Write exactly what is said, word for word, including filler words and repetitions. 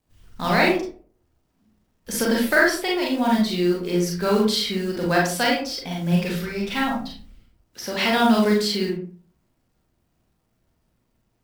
All right? So the first thing that you want to do is go to the website and make a free account. So head on over to